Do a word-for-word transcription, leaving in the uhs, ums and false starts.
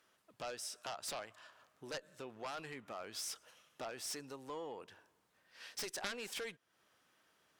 boast, uh, sorry, let the one who boasts boast in the Lord. See, it's only through